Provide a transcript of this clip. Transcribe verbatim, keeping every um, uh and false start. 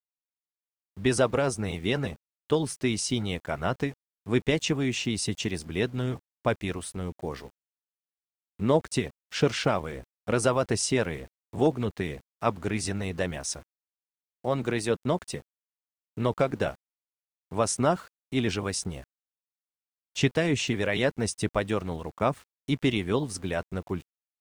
Безобразные вены, толстые синие канаты, выпячивающиеся через бледную папирусную кожу. Ногти шершавые, розовато-серые, вогнутые, обгрызенные до мяса. Он грызет ногти? Но когда? Во снах или же во сне? Читающий вероятности подернул рукав и перевел взгляд на куль.